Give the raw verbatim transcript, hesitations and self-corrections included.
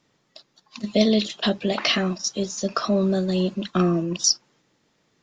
The village public house is the Colney Arms.